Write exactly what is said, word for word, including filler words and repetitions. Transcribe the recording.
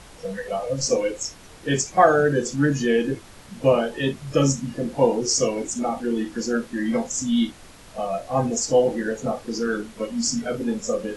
underground. So it's it's hard, it's rigid, but it does decompose, so it's not really preserved here. You don't see uh, on the skull here, it's not preserved, but you see evidence of it